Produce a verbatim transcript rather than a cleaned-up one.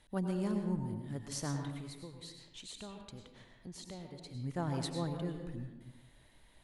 When the young woman heard the sound of his voice, she started and stared at him with eyes wide open.